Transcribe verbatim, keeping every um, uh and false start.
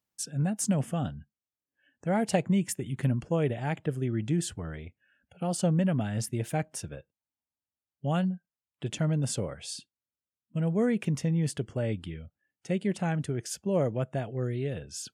and that's no fun. There are techniques that you can employ to actively reduce worry, but also minimize the effects of it. one. Determine the source. When a worry continues to plague you, take your time to explore what that worry is,